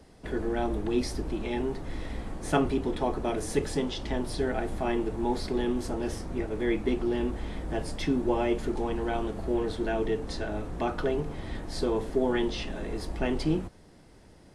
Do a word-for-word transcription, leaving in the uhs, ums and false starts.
Around the waist at the end. Some people talk about a six inch tensor. I find with most limbs, unless you have a very big limb, that's too wide for going around the corners without it uh, buckling. So a four inch uh, is plenty.